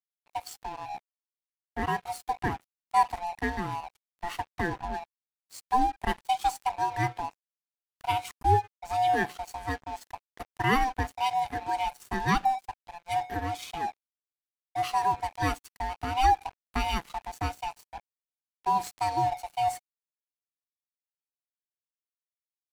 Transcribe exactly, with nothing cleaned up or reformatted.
expert berada setempat dan terkenal beserta sto практически был готов. Рачку занимавшийся запуском, отправил последний огурец в салату и подтвердил расчет. На широкой пластиковой тарелке, стоявшей по соседству, толстый ломтик из